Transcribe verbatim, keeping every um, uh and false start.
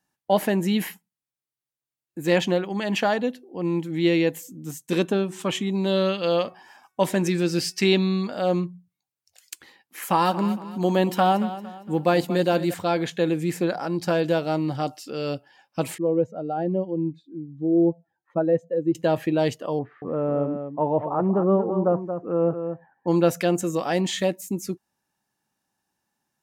offensiv sehr schnell umentscheidet und wir jetzt das dritte verschiedene äh, offensive System ähm, fahren momentan, wobei ich mir da die Frage stelle, wie viel Anteil daran hat, äh, hat Flores alleine und wo verlässt er sich da vielleicht auf, äh, auch auf andere, um das, äh, um das Ganze so einschätzen zu können.